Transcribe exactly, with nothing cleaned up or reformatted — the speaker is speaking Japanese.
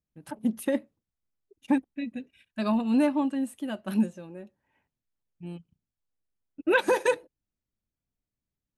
と言って言ってて、だからもうね、ほんとに好きだったんでしょうね。うん。